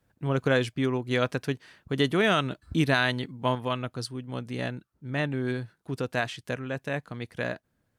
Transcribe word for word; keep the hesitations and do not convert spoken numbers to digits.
molekuláris biológia, tehát hogy, hogy egy olyan irányban vannak az úgymond ilyen menő kutatási területek, amikre